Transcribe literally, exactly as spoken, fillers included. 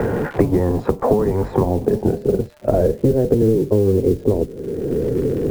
begin supporting small businesses. Uh, if you happen to own a small business,